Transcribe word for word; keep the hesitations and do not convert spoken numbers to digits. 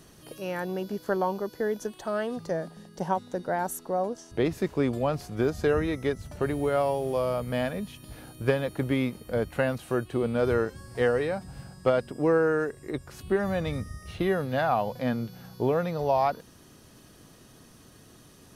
and maybe for longer periods of time to, to help the grass growth? Basically, once this area gets pretty well uh, managed, then it could be uh, transferred to another area. But we're experimenting here now and learning a lot